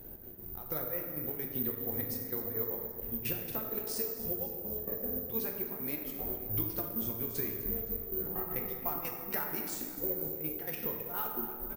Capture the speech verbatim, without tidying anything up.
através de um boletim de ocorrência que eu, eu já estabeleceu roubo dos equipamentos dos Estados Unidos, ou seja, equipamento caríssimo, encaixotado,